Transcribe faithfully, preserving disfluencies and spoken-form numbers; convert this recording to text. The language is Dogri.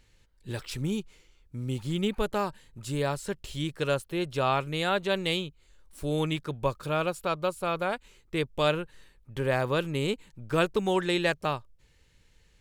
लक्ष्मी, मिगी नेईं पता जे अस ठीक रस्ते जा 'रने आं जां नेईं। फोन इक बक्खरा रस्ता दस्सा दा ऐ ते पर ड्राइवर ने गलत मोड़ लेई लैता।